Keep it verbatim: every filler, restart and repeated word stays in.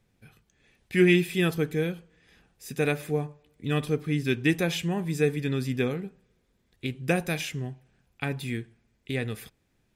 Purifier notre cœur, c'est à la fois une entreprise de détachement vis-à-vis de nos idoles et d'attachement à Dieu et à nos frères.